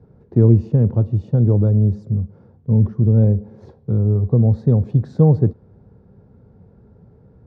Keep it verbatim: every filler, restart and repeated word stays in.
théoricien et praticien de l'urbanisme. Donc je voudrais euh, commencer en fixant cette